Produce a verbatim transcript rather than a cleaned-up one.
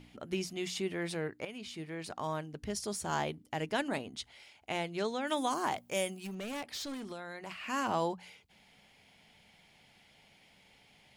these new shooters or any shooters on the pistol side at a gun range. And you'll learn a lot, and you may actually learn how